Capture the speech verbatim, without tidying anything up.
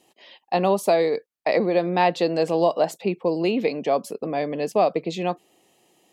And also, I would imagine there's a lot less people leaving jobs at the moment as well, because you're not